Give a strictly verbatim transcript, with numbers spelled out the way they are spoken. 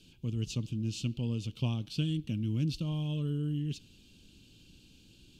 whether it's something as simple as a clog sink, a new install, or your